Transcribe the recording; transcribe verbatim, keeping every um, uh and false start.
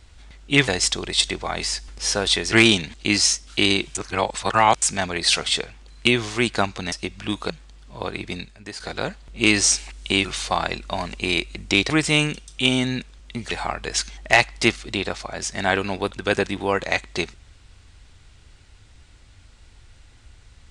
If the storage device, such as brain, is a raw memory structure, every component, a blue color or even this color, is a file on a data. Everything in the hard disk, active data files, and I don't know what whether the word active